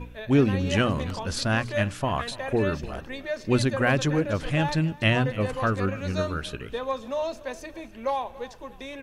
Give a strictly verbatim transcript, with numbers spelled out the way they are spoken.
William Jones, a Sac and Fox quarterblood, was a graduate of Hampton and of Harvard University. There was no specific law which could deal